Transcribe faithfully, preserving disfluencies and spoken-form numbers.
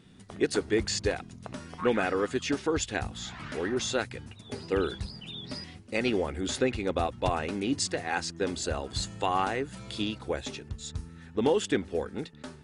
It's a big step, no matter if it's your first house or your second or third. Anyone who's thinking about buying needs to ask themselves five key questions. The most important,